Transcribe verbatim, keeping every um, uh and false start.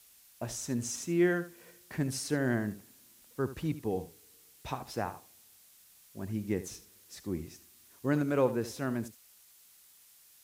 a sincere concern for people pops out when he gets squeezed. We're in the middle of this sermon